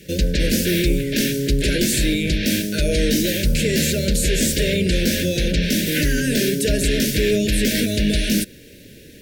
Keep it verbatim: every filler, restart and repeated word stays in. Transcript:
Let's see, can you see our luck is unsustainable? How does it feel to come on?